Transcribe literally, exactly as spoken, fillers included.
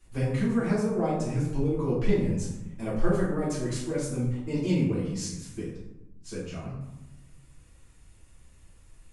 Vancouver has a right to his political opinions and a perfect right to express them in any way he sees fit, said John.